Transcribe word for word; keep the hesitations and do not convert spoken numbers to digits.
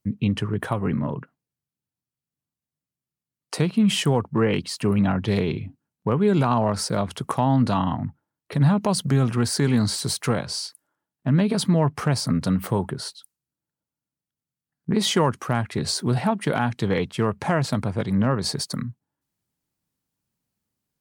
into recovery mode. Taking short breaks during our day, where we allow ourselves to calm down, can help us build resilience to stress and make us more present and focused. This short practice will help you activate your parasympathetic nervous system.